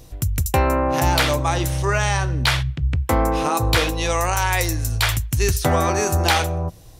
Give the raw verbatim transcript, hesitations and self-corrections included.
Hello my friend, open your eyes, this world is not